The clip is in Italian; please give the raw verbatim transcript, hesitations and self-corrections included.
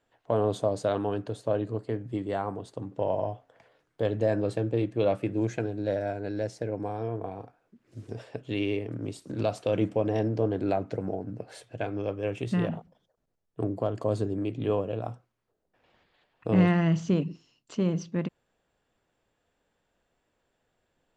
Poi non lo so, sarà il momento storico che viviamo, sto un po' perdendo sempre di più la fiducia nelle- nell'essere umano, ma ri- mi- la sto riponendo nell'altro mondo, sperando davvero ci sia Mm. un qualcosa di migliore là. Non lo so. Eh, sì, sì, speriamo.